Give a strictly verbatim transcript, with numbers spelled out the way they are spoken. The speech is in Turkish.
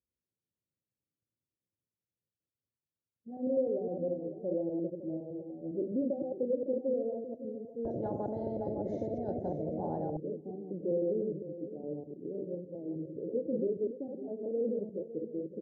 Anlıyorlardı kolaylıkla. Bir dakika yapıp olarak yapmaya başlanıyor tabii hala. Sanki doğru bir şey. Peki gelirken sayfaları da çok yapıyor.